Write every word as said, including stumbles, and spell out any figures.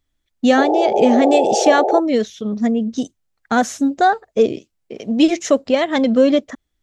Yani e, hani şey yapamıyorsun hani gi- aslında e, birçok yer hani böyle